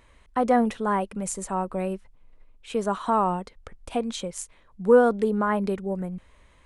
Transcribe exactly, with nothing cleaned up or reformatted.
I don't like Missus Hargrave. She is a hard, pretentious, worldly-minded woman.